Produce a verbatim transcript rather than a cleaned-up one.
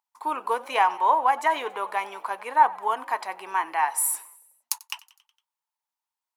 Kul godhiambo wajayudo ga nyuka gi rabuon kata gi mandas.